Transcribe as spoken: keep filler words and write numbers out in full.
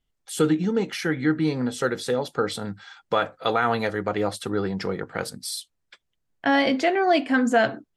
so that you make sure you're being an assertive salesperson, but allowing everybody else to really enjoy your presence? Uh, it generally comes up